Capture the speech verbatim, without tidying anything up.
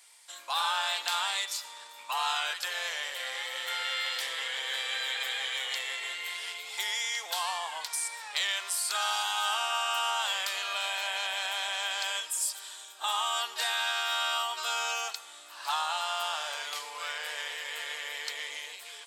by night, by day. He walks in silence on down the highway.